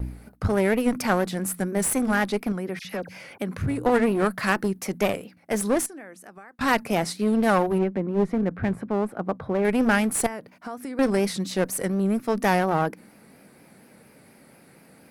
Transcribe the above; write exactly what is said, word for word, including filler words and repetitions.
Polarity Intelligence, The Missing Logic in Leadership, and pre-order your copy today. As listeners of our podcast, you know we have been using the principles of a polarity mindset, healthy relationships, and meaningful dialogue